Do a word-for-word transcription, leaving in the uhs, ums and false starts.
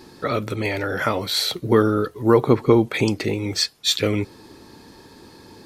of the manor house were Rococo paintings, stone